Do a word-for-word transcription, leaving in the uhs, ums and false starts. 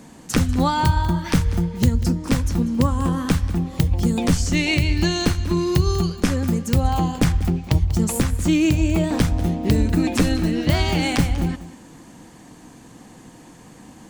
Moi, viens tout contre moi, viens lécher le bout de mes doigts, viens sentir le goût de mes lèvres.